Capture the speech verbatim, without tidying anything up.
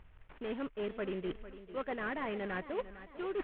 స్నేహం ఏర్పడింది. ఒకనాడు ఆయన నాతో, చూడు